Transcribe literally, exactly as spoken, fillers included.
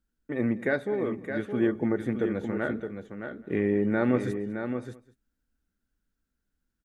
En mi caso, En mi yo caso, estudié yo comercio estudié comercio internacional. internacional. Eh, nada más, est- Eh, nada más